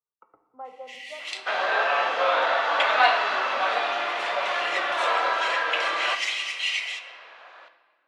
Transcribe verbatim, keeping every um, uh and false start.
Mae gen i